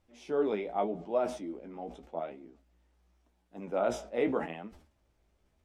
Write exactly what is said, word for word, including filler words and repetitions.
Surely I will bless you and multiply you. And thus Abraham,